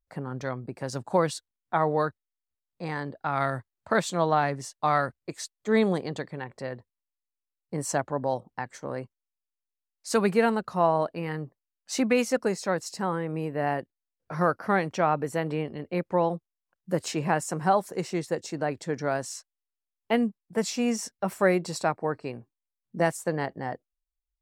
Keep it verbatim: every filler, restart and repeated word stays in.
conundrum because, of course, our work and our personal lives are extremely interconnected, inseparable, actually. So we get on the call, and she basically starts telling me that her current job is ending in April, that she has some health issues that she'd like to address, and that she's afraid to stop working. That's the net-net.